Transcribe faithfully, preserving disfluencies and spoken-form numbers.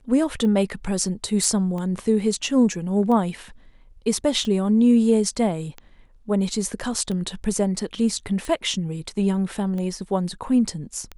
We often make a present to someone through his children or wife, especially on New Year's Day, when it is the custom to present at least confectionery to the young families of one's acquaintance.